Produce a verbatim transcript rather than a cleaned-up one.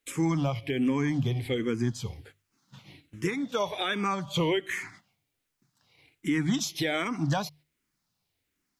fuhr nach der neuen Genfer Übersetzung. Denkt doch einmal zurück. Ihr wisst ja, dass